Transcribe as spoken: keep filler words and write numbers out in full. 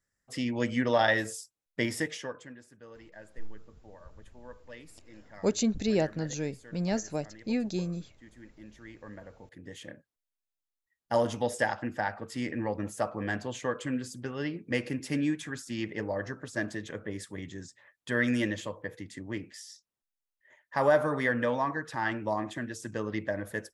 will utilize basic short-term disability as they would before, which will replace income. Очень приятно, Джой. Меня звать Евгений. Due to an injury or medical condition. Eligible staff and faculty enrolled in supplemental short-term disability may continue to receive a larger percentage of base wages during the initial fifty-two weeks. However, we are no longer tying long-term disability benefits